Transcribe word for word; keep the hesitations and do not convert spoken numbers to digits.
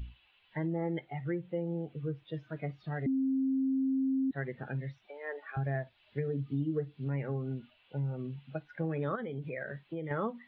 And then everything was just like I started started to understand how to really be with my own, um, what's going on in here, you know?